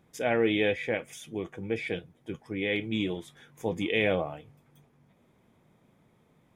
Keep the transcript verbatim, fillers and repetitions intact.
Area chefs were commissioned to create meals for the airline.